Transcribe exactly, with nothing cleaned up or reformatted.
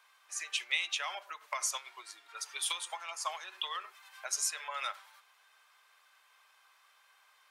Recentemente, há uma preocupação, inclusive, das pessoas com relação ao retorno. Essa semana,